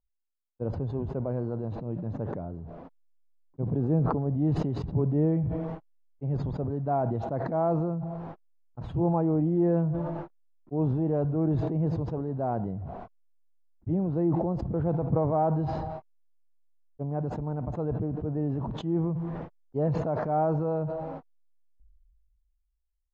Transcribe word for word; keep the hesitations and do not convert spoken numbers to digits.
Operações sobre o trabalho realizado nesta noite nesta casa. Eu apresento, como eu disse, este poder em responsabilidade. Esta casa, a sua maioria, os vereadores têm responsabilidade. Vimos aí quantos projetos aprovados, caminhada semana passada pelo Poder Executivo, e esta casa